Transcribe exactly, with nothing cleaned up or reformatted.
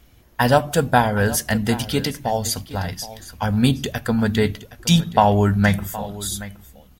Adapter barrels and dedicated power supplies are made to accommodate T-powered microphones.